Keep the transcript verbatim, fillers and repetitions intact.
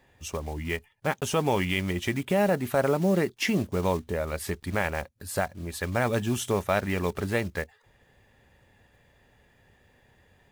sua moglie, ma sua moglie invece dichiara di fare l'amore cinque volte alla settimana. Sa, mi sembrava giusto farglielo presente.